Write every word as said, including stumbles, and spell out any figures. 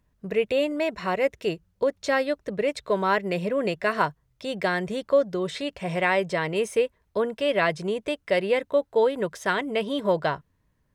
Britain में भारत के उच्चायुक्त बृज कुमार नेहरू ने कहा, कि गांधी को दोषी ठहराए जाने से उनके राजनीतिक करियर को कोई नुकसान नहीं होगा.